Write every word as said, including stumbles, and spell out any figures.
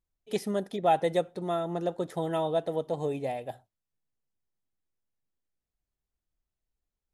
किस्मत की बात है, जब तुम मतलब कुछ होना होगा तो वो तो हो ही जाएगा।